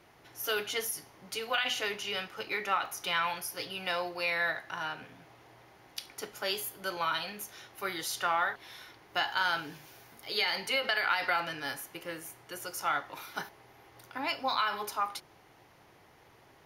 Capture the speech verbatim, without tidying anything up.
So just do what I showed you and put your dots down so that you know where um, to place the lines for your star. But um, yeah, and do a better eyebrow than this because this looks horrible. Alright, well I will talk to you.